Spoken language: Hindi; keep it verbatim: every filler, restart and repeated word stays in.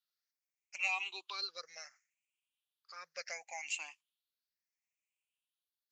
राम गोपाल वर्मा। आप बताओ कौन सा है?